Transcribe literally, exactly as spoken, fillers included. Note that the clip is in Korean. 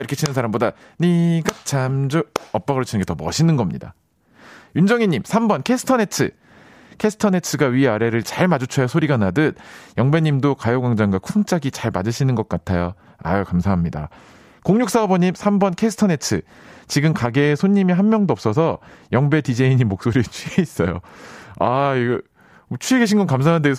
이렇게 치는 사람보다 네가 참 좋 엇박으로 치는 게 더 멋있는 겁니다. 윤정희님 삼 번 캐스터네츠. 캐스터네츠가 위아래를 잘 마주쳐야 소리가 나듯 영배님도 가요광장과 쿵짝이 잘 맞으시는 것 같아요. 아유 감사합니다. 공육사오 번님 삼 번 캐스터네츠. 지금 가게에 손님이 한 명도 없어서 영배 디제이님 목소리에 취해 있어요. 아 이거 취해 계신 건 감사한데